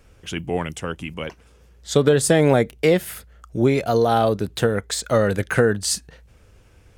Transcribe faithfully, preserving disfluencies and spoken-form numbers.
actually born in Turkey, but so they're saying like if we allow the Turks or the Kurds